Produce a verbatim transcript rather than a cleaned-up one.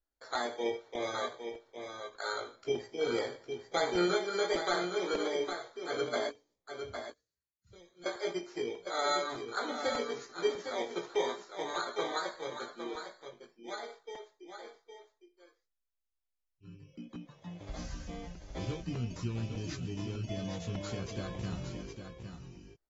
type of uh, uh, experience. But you look at it and really at the back, at the back. Let me educate. Um, I would say this is this is also sports from my from my point of view. My point of view. Why sports? Why sports? Because. I hope you enjoyed this video demo from chess dot com.